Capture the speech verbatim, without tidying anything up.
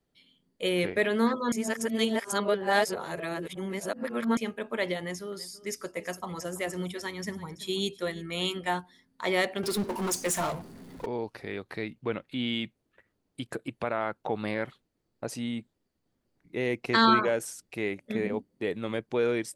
Eh, Sí. Pero no, no, sí, Saxon y las Zambolas, siempre por allá en esas discotecas famosas de hace muchos años en Juanchito, en Menga, allá de pronto es un poco más pesado. Ok, ok. Bueno, y, y, c- y para comer, así eh, que tú Ah, digas que, que ujú. debo- de- no me puedo ir